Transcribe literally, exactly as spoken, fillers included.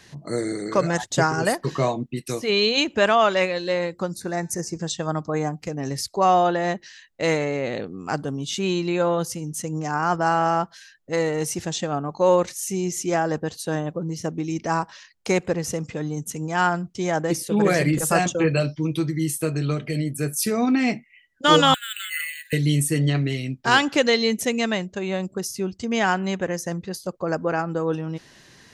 eh, anche commerciale. questo compito. Sì, però le, le consulenze si facevano poi anche nelle scuole, eh, a domicilio, si insegnava, eh, si facevano corsi sia alle persone con disabilità che per esempio agli insegnanti. E Adesso tu per eri esempio sempre faccio... dal punto di vista dell'organizzazione No, o no, dell'insegnamento? anche dell'insegnamento. Io in questi ultimi anni, per esempio, sto collaborando con le università